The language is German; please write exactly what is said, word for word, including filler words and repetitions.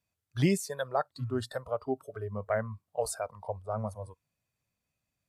Bläschen im Lack, die durch Temperaturprobleme beim Aushärten kommen, sagen wir es mal so.